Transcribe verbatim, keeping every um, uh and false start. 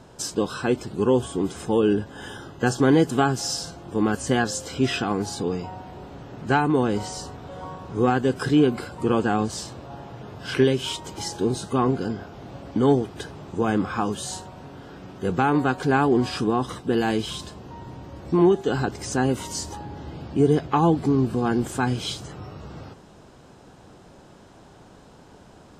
ist doch heute groß und voll, dass man nicht weiß, wo man zuerst hinschauen soll. Damals war der Krieg geradeaus. Schlecht ist uns gegangen, Not war im Haus. Der Baum war klar und schwach beleicht. Die Mutter hat geseufzt, ihre Augen waren feucht.